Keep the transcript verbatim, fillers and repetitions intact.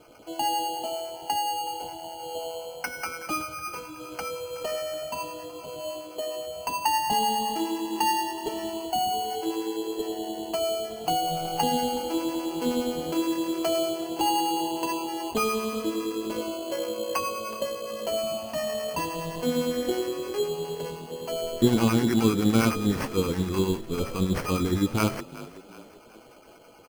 این آهنگ مورد نقد نیست، این رو خانم صالحی پخش